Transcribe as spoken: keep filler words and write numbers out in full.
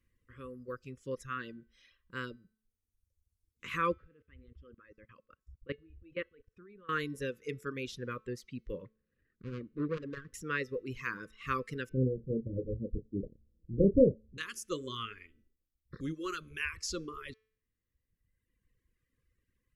home working full time. Um, how could a financial advisor help us? Like we, we get like three lines of information about those people. Um, we want to maximize what we have. How can a financial advisor help us do that? That's it. That's the line. We want to maximize